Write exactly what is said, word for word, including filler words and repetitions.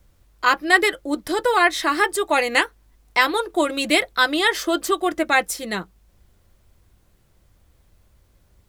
আপনাদের উদ্ধত আর সাহায্য করে না এমন কর্মীদের আমি আর সহ্য করতে পারছি না।